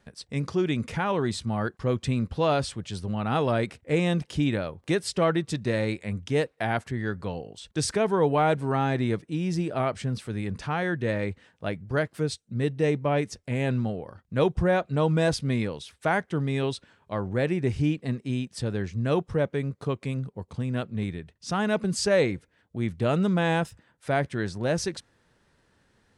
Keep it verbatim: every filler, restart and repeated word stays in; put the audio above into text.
including Calorie Smart, Protein Plus, which is the one I like, and Keto. Get started today and get after your goals. Discover a wide variety of easy options for the entire day, like breakfast, midday bites, and more. No prep, no mess meals. Factor meals are ready to heat and eat, so there's no prepping, cooking, or cleanup needed. Sign up and save. We've done the math. Factor is less expensive